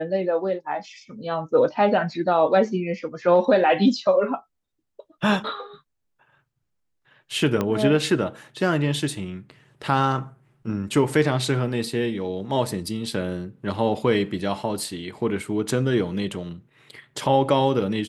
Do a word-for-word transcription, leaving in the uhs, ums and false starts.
人类的未来是什么样子，我太想知道外星人什么时候会来地球了。是的，我觉得对，是的，这样一件事情，它嗯就非常适合那些有冒险精神，然后会比较好奇，或者说真的有那种超高的那